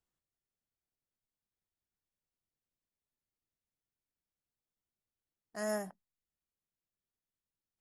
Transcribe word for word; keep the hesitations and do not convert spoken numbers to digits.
À,